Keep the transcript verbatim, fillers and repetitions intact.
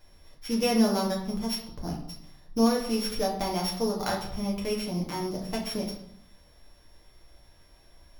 She dare no longer contest the point, nor refuse to have been as full of arch penetration and affectionate